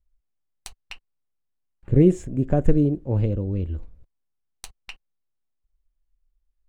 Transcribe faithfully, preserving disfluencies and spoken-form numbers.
Chris gi Catherine ohero welo.